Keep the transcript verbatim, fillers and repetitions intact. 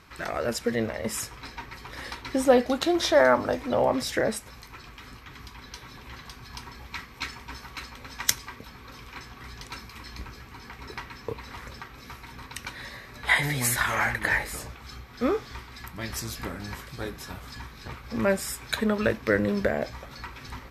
Oh, that's pretty nice. He's like, we can share. I'm like, no, I'm stressed. Life is hard, guys. Hmm? Mine's just burning by itself. Mine's kind of like burning bad.